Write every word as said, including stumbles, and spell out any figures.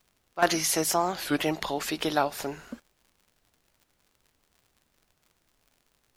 war die Saison für den Profi gelaufen.